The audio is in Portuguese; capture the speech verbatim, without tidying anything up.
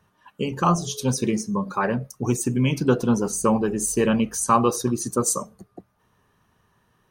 Em caso de transferência bancária, o recebimento da transação deve ser anexado à solicitação.